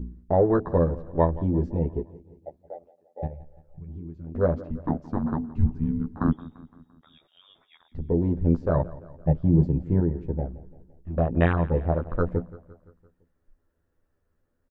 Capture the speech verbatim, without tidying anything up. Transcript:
All were clothed while he was naked. When he was undressed, he felt somehow guilty in the person to believe himself that he was inferior to them, and that now they had a perfect